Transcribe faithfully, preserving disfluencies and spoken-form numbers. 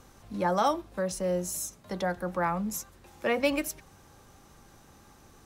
yellow versus the darker browns, but I think it's